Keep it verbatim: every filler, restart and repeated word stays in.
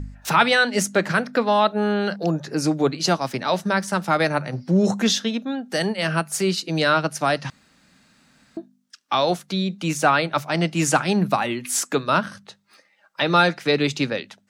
Fabian ist bekannt geworden und so wurde ich auch auf ihn aufmerksam. Fabian hat ein Buch geschrieben, denn er hat sich im Jahre zweitausend auf die Design, auf eine Designwalz gemacht. Einmal quer durch die Welt.